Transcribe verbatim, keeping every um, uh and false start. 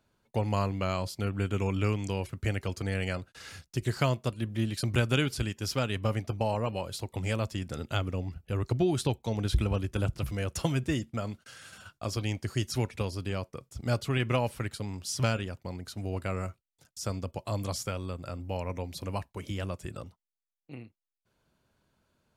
Stockholm, Malmö och så nu blir det då Lund då för Pinnacle-turneringen. Tycker det är skönt att det blir liksom breddar ut sig lite i Sverige. Behöver inte bara vara i Stockholm hela tiden, även om jag råkar bo i Stockholm och det skulle vara lite lättare för mig att ta mig dit, men alltså det är inte skitsvårt att ta sig dit. Men jag tror det är bra för liksom Sverige att man liksom vågar sända på andra ställen än bara de som det varit på hela tiden. Mm.